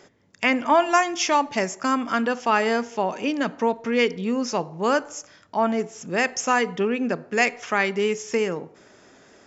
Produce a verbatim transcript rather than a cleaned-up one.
An online shop has come under fire for inappropriate use of words on its website during the Black Friday sale